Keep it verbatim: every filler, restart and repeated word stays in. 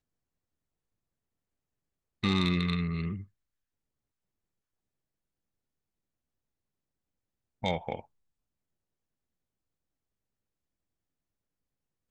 うーん。ほうほ